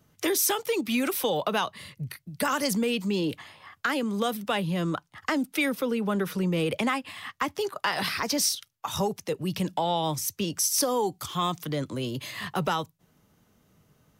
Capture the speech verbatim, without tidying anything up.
There's something beautiful about God has made me. I am loved by him. I'm fearfully, wonderfully made. And I, I think I, I just hope that we can all speak so confidently about